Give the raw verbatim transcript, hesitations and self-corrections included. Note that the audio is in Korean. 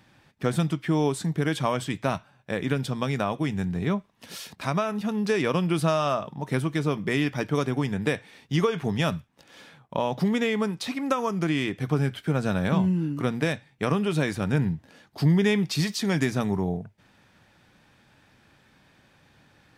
결선 투표 승패를 좌우할 수 있다. 이런 전망이 나오고 있는데요. 다만 현재 여론조사 뭐 계속해서 매일 발표가 되고 있는데 이걸 보면 어, 국민의힘은 책임당원들이 백 퍼센트 투표를 하잖아요. 음. 그런데 여론조사에서는 국민의힘 지지층을 대상으로